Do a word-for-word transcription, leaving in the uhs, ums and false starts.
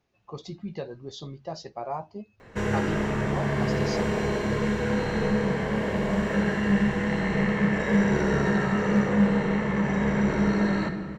costituita da due sommità separate, avvengono però la stessa cosa.